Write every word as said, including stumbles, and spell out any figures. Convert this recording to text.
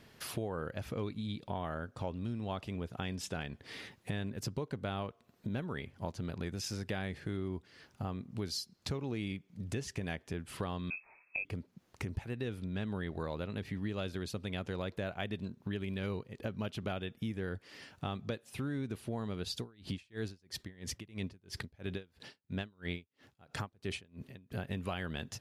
Foer, F O E R, called Moonwalking with Einstein. And it's a book about memory, ultimately. This is a guy who um, was totally disconnected from com- competitive memory world. I don't know if you realize there was something out there like that. I didn't really know much about it either. Um, but through the form of a story, he shares his experience getting into this competitive memory uh, competition and, uh, environment.